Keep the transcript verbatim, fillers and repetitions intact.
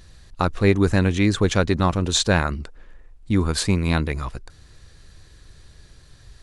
I played with energies which I did not understand. You have seen the ending of it.